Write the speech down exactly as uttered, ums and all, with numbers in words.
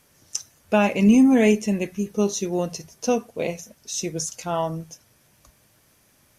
By enumerating the people she wanted to talk with, she was calmed.